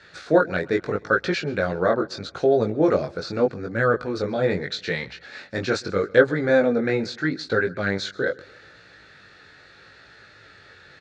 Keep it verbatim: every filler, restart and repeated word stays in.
Fortnight, they put a partition down Robertson's coal and wood office and opened the Mariposa Mining Exchange, and just about every man on the main street started buying scrip.